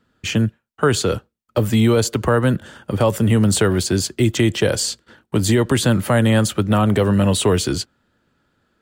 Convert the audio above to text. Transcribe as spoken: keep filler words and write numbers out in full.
HRSA of the U S Department of Health and Human Services, H H S, with zero percent finance with non-governmental sources.